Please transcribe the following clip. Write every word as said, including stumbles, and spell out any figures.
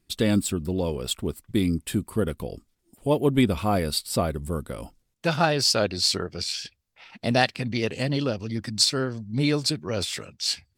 Stance are the lowest, with being too critical. What would be the highest side of Virgo? The highest side is service, and that can be at any level. You can serve meals at restaurants.